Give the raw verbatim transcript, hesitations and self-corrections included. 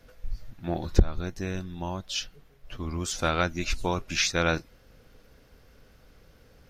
معتقده ماچ تو روز فقط یک بار بیشتر از